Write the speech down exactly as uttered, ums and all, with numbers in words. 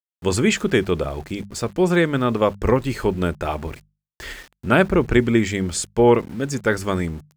Vo zvyšku tejto dávky sa pozrieme na dva protichodné tábory. Najprv priblížim spor medzi tzv.